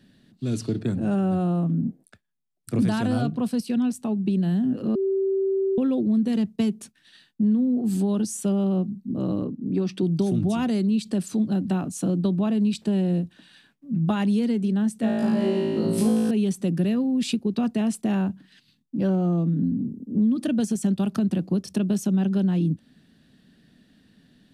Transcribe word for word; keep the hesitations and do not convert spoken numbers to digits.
La Scorpion. Uh, profesional? Dar profesional stau bine. Uh, acolo unde, repet, nu vor să, uh, eu știu, doboare funcții. niște func- da, să doboare niște bariere din astea care văd că este greu și cu toate astea uh, nu trebuie să se întoarcă în trecut, trebuie să meargă înainte.